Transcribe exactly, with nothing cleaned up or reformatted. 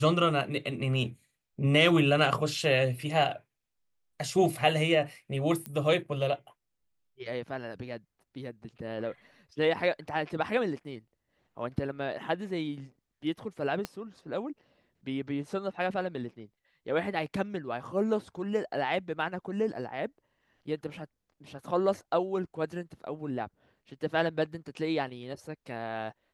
جندرا انا ن- يعني ناوي اللي انا اخش فيها، اشوف هل هي يعني worth the hype ولا لا. اي فعلا، لا بجد. بجد انت لو زي حاجه، انت هتبقى حاجه من الاثنين. هو انت لما حد زي بيدخل في العاب السولز في الاول، بي... بيصنف حاجه فعلا من الاثنين. يا واحد هيكمل وهيخلص كل الالعاب، بمعنى كل الالعاب. يا انت مش هت... مش هتخلص اول كوادرنت في اول لعبه. عشان انت فعلا بجد انت تلاقي يعني نفسك